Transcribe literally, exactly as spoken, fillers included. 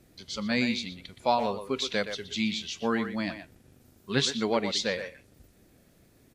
It's amazing to follow the footsteps of Jesus where he went. Listen to what he said.